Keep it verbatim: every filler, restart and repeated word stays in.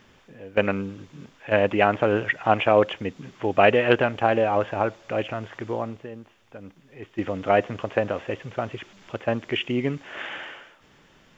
wenn man äh, die Anzahl anschaut, mit, wo beide Elternteile außerhalb Deutschlands geboren sind, dann ist sie von dreizehn Prozent auf sechsundzwanzig Prozent gestiegen.